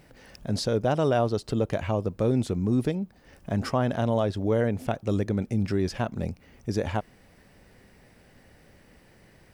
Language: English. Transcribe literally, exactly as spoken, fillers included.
And so that allows us to look at how the bones are moving and try and analyze where, in fact, the ligament injury is happening. Is it happening?